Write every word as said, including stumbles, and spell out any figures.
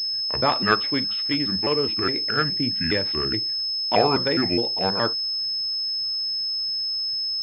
about next week's fees and photo study and P T S study are available on our